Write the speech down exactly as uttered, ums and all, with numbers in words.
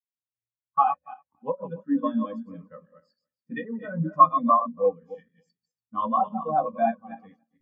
Hi, welcome to Three Blind Mice Swim Coverage. Today we're going to be talking about roller shades. Now a lot of people have a bad connotation